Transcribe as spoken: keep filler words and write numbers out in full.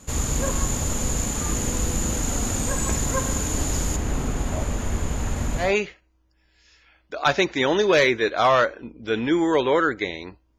I, I think the only way that our the New World Order gang